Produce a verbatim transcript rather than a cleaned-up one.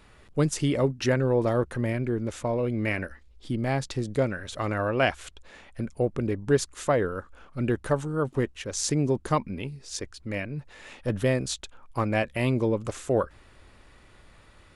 Once he outgeneraled our commander in the following manner. He massed his gunners on our left and opened a brisk fire, under cover of which a single company, six men, advanced on that angle of the fort.